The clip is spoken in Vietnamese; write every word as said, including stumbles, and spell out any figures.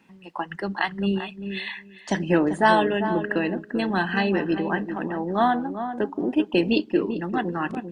cái quán cơm Annie ấy. Chẳng hiểu sao luôn, buồn cười lắm. Nhưng mà hay bởi vì đồ ăn họ nấu ngon lắm. Tôi cũng thích cái vị kiểu nó ngọt ngọt ấy.